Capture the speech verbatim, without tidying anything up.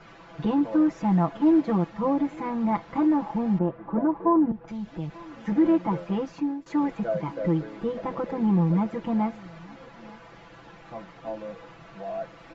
幻冬者の健城徹さんが他の本でこの本について優れた青春小説だと言っていたことにもうなずけます。